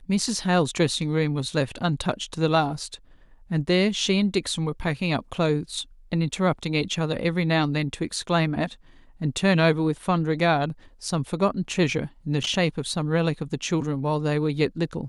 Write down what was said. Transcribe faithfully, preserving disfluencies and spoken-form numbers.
Missus Hale's dressing room was left untouched to the last, and there she and Dixon were packing up clothes and interrupting each other every now and then to exclaim at, and turn over with fond regard, some forgotten treasure in the shape of some relic of the children while they were yet little.